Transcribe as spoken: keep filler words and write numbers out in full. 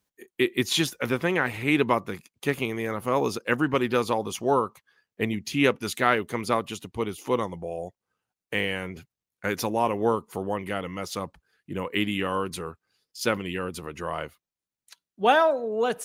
it, it's just the thing I hate about the kicking in the N F L is everybody does all this work, and you tee up this guy who comes out just to put his foot on the ball, and it's a lot of work for one guy to mess up, you know, eighty yards or seventy yards of a drive. Well, let's